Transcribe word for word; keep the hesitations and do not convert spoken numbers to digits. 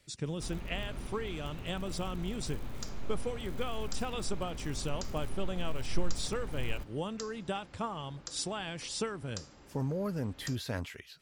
Can listen ad-free on Amazon Music. Before you go, tell us about yourself by filling out a short survey at Wondery dot com slash survey. For more than two centuries,